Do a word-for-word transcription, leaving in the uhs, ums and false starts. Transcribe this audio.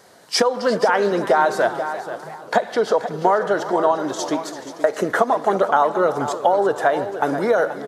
Children dying in Gaza. Pictures of murders going on in the streets. It can come up under algorithms all the time, and we are